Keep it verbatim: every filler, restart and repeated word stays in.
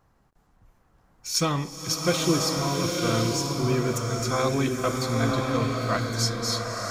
Some, especially smaller firms, leave it entirely up to medical practices.